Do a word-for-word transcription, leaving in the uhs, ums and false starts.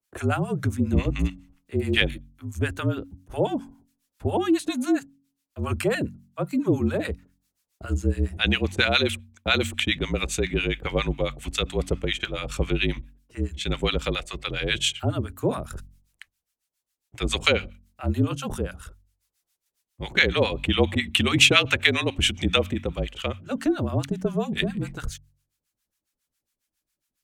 קלאר גבינות, ואתה אומר, פה? פה יש את זה? אבל כן, פאקינג מעולה. אז... אני רוצה, א', א', כשיגמר הסגר, קבענו בקבוצת וואטסאפ של החברים, שנבוא אליך לעשות על האש. אנא, בכוח. אתה זוכר? אני לא שוכח. אוקיי, לא, כי לא, כי, כי לא אישרת, כן או לא, פשוט נידבתי את הבית שלך. לא, כן, אמרתי תבוא, כן, בטח.